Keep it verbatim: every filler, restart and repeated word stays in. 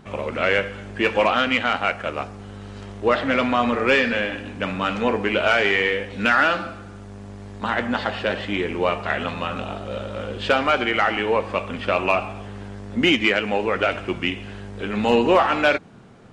والآية في قرآنها هكذا. وإحنا لما مرينا لما نمر بالآية نعم ما عندنا حساسية الواقع. لما ما أدري لعلي يوفق إن شاء الله بيدي هالموضوع ده أكتب بيه الموضوع عن